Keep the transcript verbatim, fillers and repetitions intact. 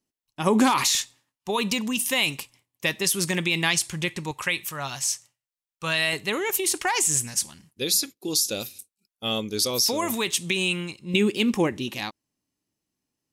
Oh gosh, boy did we think that this was going to be a nice, predictable crate for us. But there were a few surprises in this one. There's some cool stuff. Um, there's also... Four of which being new import decal.